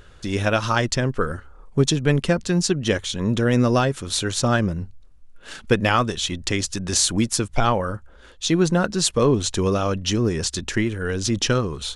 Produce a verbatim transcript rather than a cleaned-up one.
He had a high temper, which had been kept in subjection during the life of Sir Simon. But now that she had tasted the sweets of power, she was not disposed to allow Julius to treat her as he chose.